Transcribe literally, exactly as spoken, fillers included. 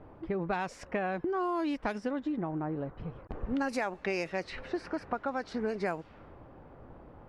kiełbaskę, no i tak z rodziną najlepiej. Na działkę jechać, wszystko spakować się na działkę.